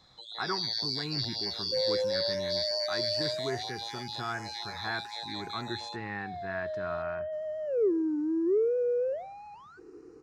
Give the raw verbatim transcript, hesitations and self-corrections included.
I don't blame people for voicing their opinions. I just wish that sometimes, perhaps, you would understand that, uh...